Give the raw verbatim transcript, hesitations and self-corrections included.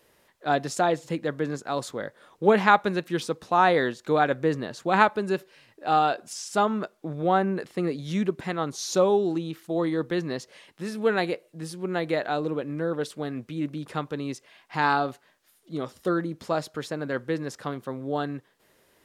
uh, decides to take their business elsewhere? What happens if your suppliers go out of business? What happens if uh, some one thing that you depend on solely for your business? This is when I get this is when I get a little bit nervous when B two B companies have, you know, thirty plus percent of their business coming from one